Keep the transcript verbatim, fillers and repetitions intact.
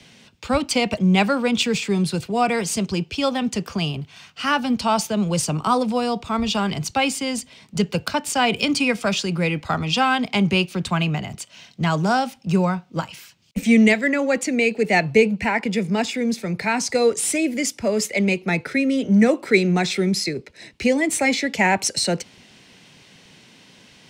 Pro tip, never rinse your shrooms with water, simply peel them to clean. Have and toss them with some olive oil, Parmesan, and spices. Dip the cut side into your freshly grated Parmesan and bake for twenty minutes. Now love your life. If you never know what to make with that big package of mushrooms from Costco, save this post and make my creamy, no cream mushroom soup. Peel and slice your caps, saute